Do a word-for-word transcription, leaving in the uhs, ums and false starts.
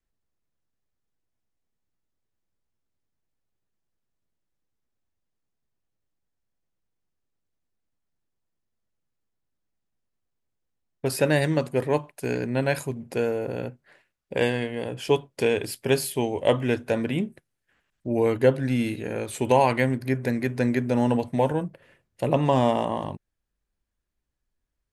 بس انا ياما جربت ان انا اخد آه، آه، شوت اسبريسو قبل التمرين، وجاب لي آه، صداع جامد جدا جدا جدا وانا بتمرن. فلما